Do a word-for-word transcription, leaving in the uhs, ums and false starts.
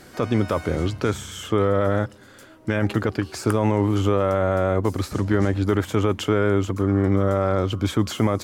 w ostatnim etapie, że też e, miałem kilka takich sezonów, że po prostu robiłem jakieś dorywcze rzeczy, żeby, e, żeby się utrzymać